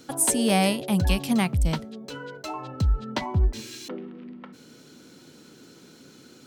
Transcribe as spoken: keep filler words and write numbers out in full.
C A and get connected.